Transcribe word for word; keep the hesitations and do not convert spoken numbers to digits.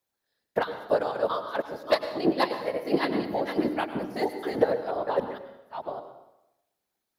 transfer of arts, strengthening licensing and enforcing practices under the government.